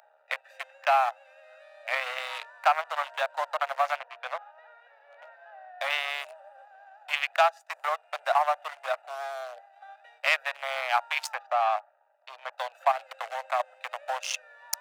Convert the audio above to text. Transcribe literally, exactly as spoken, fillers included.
excepta ε, κάναν τον Ολυμπιακό, τον ανεβάζαν επίπεδο. Ε, ειδικά στην πρώτη πεντάδα του Ολυμπιακού έδαινε απίστευτα με τον Φαν και το Walkup και το πώς